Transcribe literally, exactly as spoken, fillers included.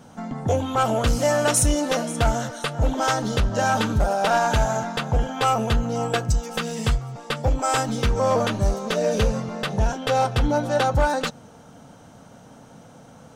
Uma honela cinema, uma nitamba, uma honela T V, uma niona ye, nanga uma vera bwanji.